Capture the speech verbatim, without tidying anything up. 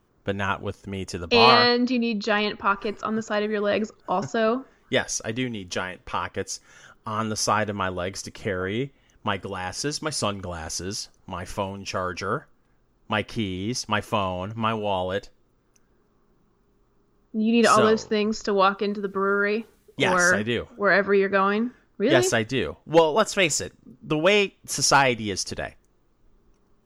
but not with me to the bar. And you need giant pockets on the side of your legs also. Yes, I do need giant pockets on the side of my legs to carry my glasses, my sunglasses, my phone charger, my keys, my phone, my wallet. You need so, all those things to walk into the brewery? Yes, or I do. Wherever you're going? Really? Yes, I do. Well, let's face it. The way society is today,